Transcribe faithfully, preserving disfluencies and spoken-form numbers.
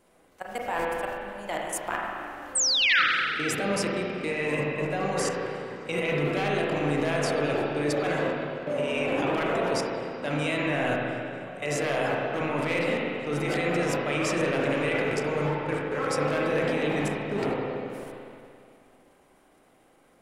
Date para nuestra comunidad hispana. Estamos aquí porque intentamos educar a la comunidad sobre la cultura hispana y aparte pues también uh, es uh, promover los diferentes países de Latinoamérica que somos representantes de aquí del instituto.